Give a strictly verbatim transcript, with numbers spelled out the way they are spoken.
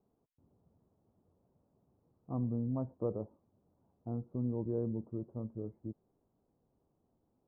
I'm doing much better, and soon you'll be able to return to your seat.